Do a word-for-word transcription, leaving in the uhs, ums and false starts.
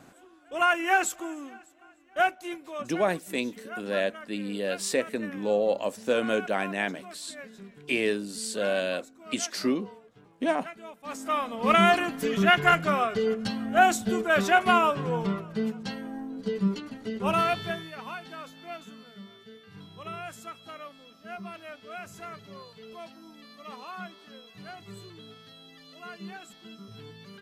Do I think that the uh, second law of thermodynamics is uh, is true? Yeah.